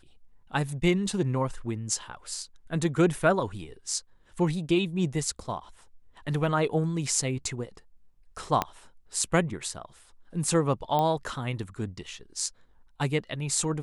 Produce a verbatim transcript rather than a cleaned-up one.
I've been to the North Wind's house, and a good fellow he is, for he gave me this cloth, and when I only say to it, 'Cloth, spread yourself, and serve up all kind of good dishes,' I get any sort of